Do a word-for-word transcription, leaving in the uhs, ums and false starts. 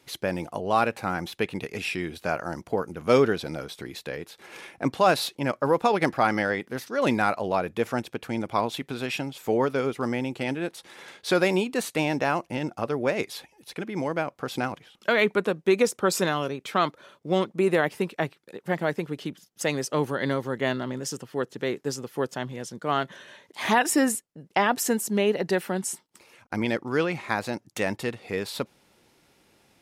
spending a lot of time speaking to issues that are important to voters in those three states. And plus, you know, a Republican primary, there's really not a lot of difference between the policy positions for those remaining candidates. So they need to stand out in other ways. It's going to be more about personalities. All right, but the biggest personality, Trump, won't be there. I think, I, Franco, I think we keep saying this over and over again. I mean, this is the fourth debate. This is the fourth time he hasn't gone. Has his absence made a difference? I mean, it really hasn't dented his support.